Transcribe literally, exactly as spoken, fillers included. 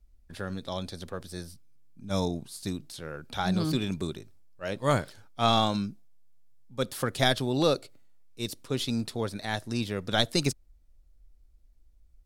for all intents and purposes, no suits or tie, mm-hmm. no suited and booted, right? Right. Um, but for casual look, it's pushing towards an athleisure. But I think it's